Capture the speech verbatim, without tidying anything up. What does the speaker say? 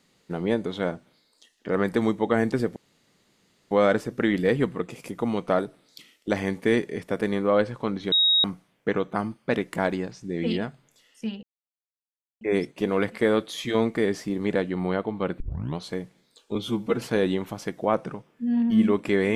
O sea, realmente muy poca gente se puede dar ese privilegio porque es que como tal la gente está teniendo a veces condiciones pero tan precarias de Sí, vida sí, que, que no les queda opción que decir, mira, yo me voy a convertir, no sé, un Super Saiyajin fase cuatro y ujú, lo que ven